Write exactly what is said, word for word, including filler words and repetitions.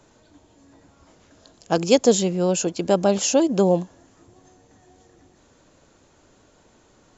а где ты живешь у тебя большой дом